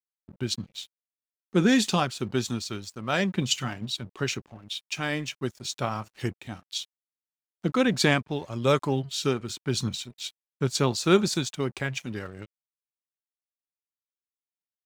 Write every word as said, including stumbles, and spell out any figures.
business. For these types of businesses, the main constraints and pressure points change with the staff headcounts. A good example are local service businesses that sell services to a catchment area